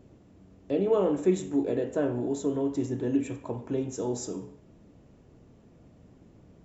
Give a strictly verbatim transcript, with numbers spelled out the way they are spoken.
anyone on Facebook at that time would also notice the deluge of complaints also